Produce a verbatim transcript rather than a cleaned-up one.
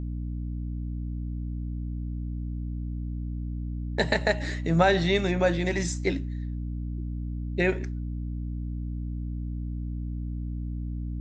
Imagino, imagino eles, ele, eu,